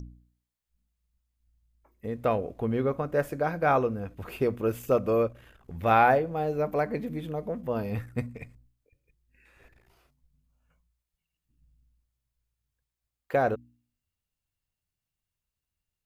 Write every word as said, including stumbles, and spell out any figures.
Então, comigo acontece gargalo, né? Porque o processador vai, mas a placa de vídeo não acompanha. Cara,